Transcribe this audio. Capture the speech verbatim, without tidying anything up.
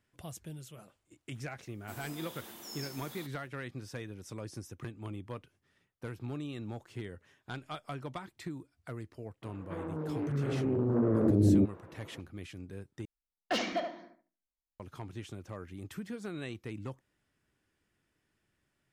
Pos bin as well. Exactly, Matt. And you look at, you know, it might be an exaggeration to say that it's a licence to print money, but there's money in muck here. And I, I'll go back to a report done by the Competition and Consumer Protection Commission, the, the, the Competition Authority. In two thousand eight, they looked